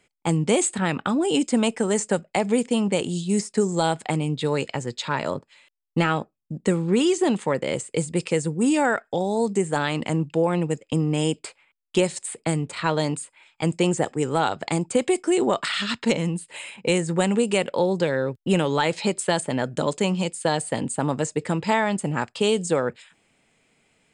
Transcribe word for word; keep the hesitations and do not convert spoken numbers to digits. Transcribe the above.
And this time, I want you to make a list of everything that you used to love and enjoy as a child. Now, the reason for this is because we are all designed and born with innate gifts and talents and things that we love. And typically what happens is when we get older, you know, life hits us and adulting hits us, and some of us become parents and have kids, or